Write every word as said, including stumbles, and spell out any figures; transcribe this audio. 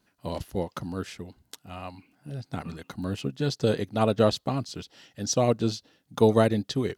or for a commercial. Um, it's not really a commercial, just to acknowledge our sponsors. And so I'll just go right into it.